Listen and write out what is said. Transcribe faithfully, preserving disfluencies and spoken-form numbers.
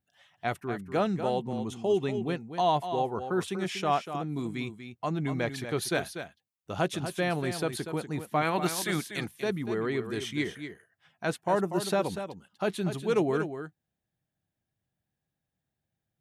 after a gun Baldwin was holding went off while rehearsing a shot for the movie on the New Mexico set. The Hutchins family subsequently filed a suit in February of this year. As part of the settlement, Hutchins' widower